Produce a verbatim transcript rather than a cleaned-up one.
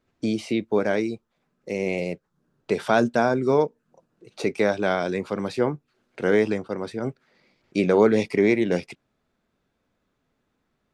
y si por ahí eh, te falta algo, chequeas la, la información, revés la información y lo vuelves a escribir y lo escribes